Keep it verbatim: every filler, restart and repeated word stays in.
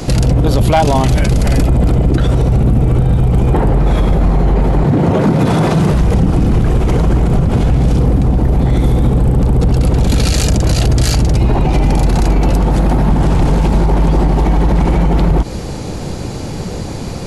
There's a flat line.